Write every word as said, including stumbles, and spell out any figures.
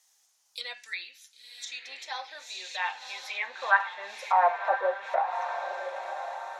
In a brief, she detailed her view that museum collections are a public trust.